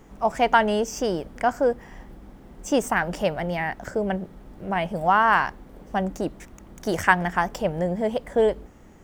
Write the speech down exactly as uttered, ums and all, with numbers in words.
โอเคตอนนี้ฉีดก็คือฉีดสามเข็มอันเนี้ยคือมันหมายถึงว่ามันกี่กี่ครั้งนะคะเข็มหนึ่งคือคือ